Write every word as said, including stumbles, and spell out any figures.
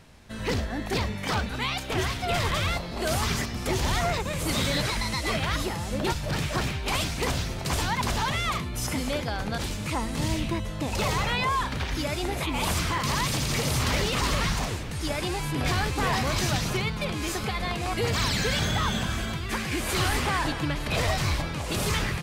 目が甘く可愛がってやるよ。やりますね。やりますね。カウンター元はせんてんでしかないね。アクリット。カウンターいきます。いきます。